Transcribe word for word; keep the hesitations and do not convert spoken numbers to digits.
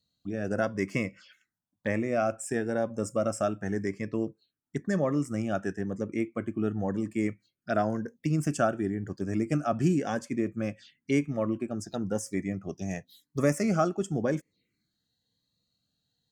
या अगर आप देखें पहले आज से अगर आप दस बारह साल पहले देखें तो इतने मॉडल्स नहीं आते थे, मतलब एक पर्टिकुलर मॉडल के अराउंड तीन से चार वेरिएंट होते थे, लेकिन अभी आज की डेट में एक मॉडल के कम से कम दस वेरिएंट होते हैं। तो वैसे ही हाल कुछ मोबाइल